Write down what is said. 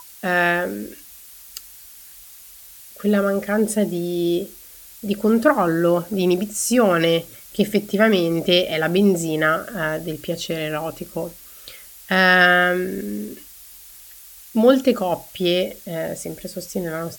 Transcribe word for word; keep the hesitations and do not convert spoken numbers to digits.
ehm, quella mancanza di, di controllo, di inibizione, che effettivamente è la benzina eh, del piacere erotico. Ehm, molte coppie, eh, sempre sostiene la,